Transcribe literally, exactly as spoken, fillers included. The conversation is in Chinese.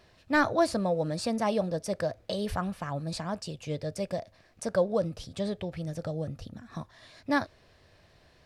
那为什么我们现在用的这个 A 方法，我们想要解决的这个这个问题，就是毒品的这个问题嘛？齁，那